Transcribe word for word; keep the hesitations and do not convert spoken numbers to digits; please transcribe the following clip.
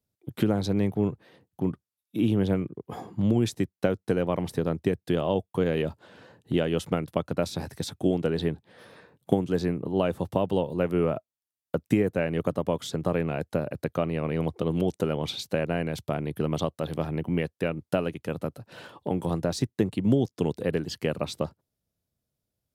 kyllähän se niin kuin, kun ihmisen muisti täyttelee varmasti jotain tiettyjä aukkoja ja, ja jos mä nyt vaikka tässä hetkessä kuuntelisin, kuuntelisin Life of Pablo-levyä tietäen joka tapauksessa sen tarina, että, että Kanye on ilmoittanut muuttelemansa sitä ja näin edespäin, niin kyllä mä saattaisin vähän niin kuin miettiä tälläkin kertaa, että onkohan tämä sittenkin muuttunut edelliskerrasta.